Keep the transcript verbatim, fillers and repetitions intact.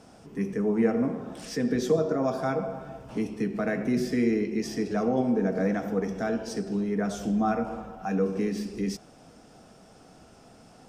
de este gobierno, se empezó a trabajar este, para que ese, ese eslabón de la cadena forestal se pudiera sumar a lo que es, es